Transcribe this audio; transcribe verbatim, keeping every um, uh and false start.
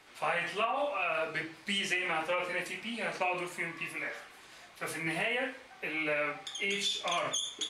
فهيطلعوا ببي زي ما طلعت هنا في بي، هيطلعوا دول فيهم بي في الاخر. ففي النهايه ال اتش ار